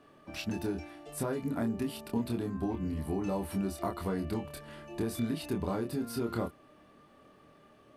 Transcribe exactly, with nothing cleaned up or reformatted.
Schnitte zeigen ein dicht unter dem Bodenniveau laufendes Aquädukt, dessen lichte Breite ca.